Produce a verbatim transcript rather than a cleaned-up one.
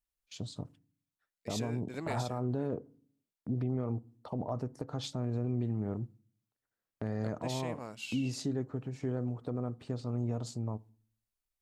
açıkçası. Ya İşte ben dedim ya şey. herhalde bilmiyorum, tam adetle kaç tane izledim bilmiyorum. Ee, Ya bir de şey Ama var. iyisiyle kötüsüyle muhtemelen piyasanın yarısından.